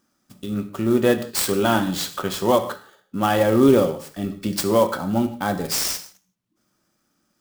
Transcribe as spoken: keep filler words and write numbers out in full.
included Solange, Chris Rock, Maya Rudolph and Pete Rock among others.